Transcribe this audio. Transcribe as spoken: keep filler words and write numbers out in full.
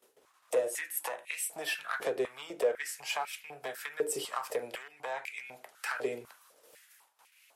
Der Sitz der Estnischen Akademie der Wissenschaften befindet sich auf dem Domberg in Tallinn.